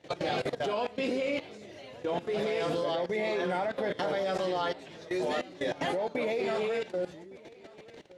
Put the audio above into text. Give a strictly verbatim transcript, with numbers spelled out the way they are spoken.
Don't behave. Don't behave. Don't behave. Not a quick. Have I ever lied? Don't behave.